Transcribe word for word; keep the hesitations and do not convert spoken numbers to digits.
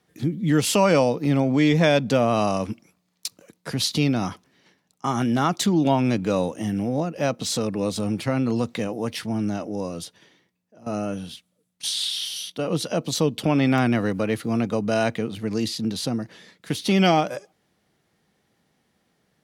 your soil, you know, we had uh, Christina on not too long ago, and what episode was it? I'm trying to look at which one that was. Uh, that was episode twenty-nine, everybody, if you want to go back. It was released in December. Christina